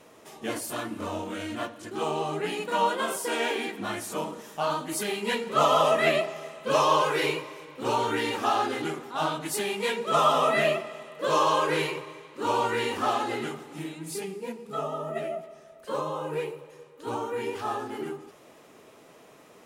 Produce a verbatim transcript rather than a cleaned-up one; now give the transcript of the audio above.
Yes, I'm going up to glory, gonna save my soul. I'll be singing glory, glory, glory, hallelujah. I'll be singing glory, glory, glory, hallelujah. Hear me singing glory, glory, glory, hallelujah.